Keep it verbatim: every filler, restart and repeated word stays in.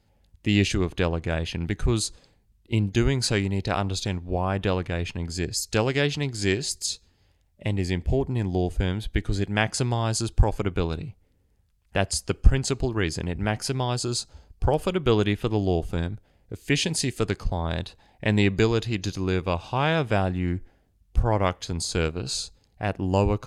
the issue of delegation, because in doing so you need to understand why delegation exists. Delegation exists and is important in law firms because it maximizes profitability. That's the principal reason. It maximizes profitability for the law firm, efficiency for the client, and the ability to deliver higher value product and service at lower